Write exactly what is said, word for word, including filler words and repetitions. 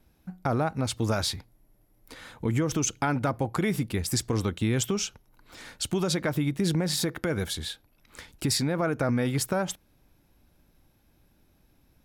αλλά να σπουδάσει. Ο γιος τους ανταποκρίθηκε στις προσδοκίες τους, σπούδασε καθηγητής μέσης εκπαίδευσης και συνέβαλε τα μέγιστα